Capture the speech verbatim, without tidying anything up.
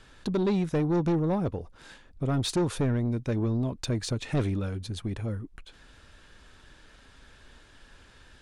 to believe they will be reliable, but I'm still fearing that they will not take such heavy loads as we'd hoped.